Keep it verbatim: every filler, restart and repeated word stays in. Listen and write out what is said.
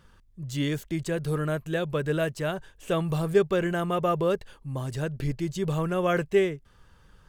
जी.एस.टी.च्या धोरणातल्या बदलाच्या संभाव्य परिणामाबाबत माझ्यात भीतीची भावना वाढतेय.